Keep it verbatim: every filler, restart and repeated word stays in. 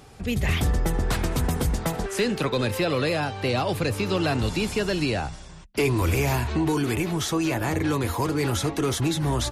Vital. Centro Comercial Olea te ha ofrecido la noticia del día. En Olea volveremos hoy a dar lo mejor de nosotros mismos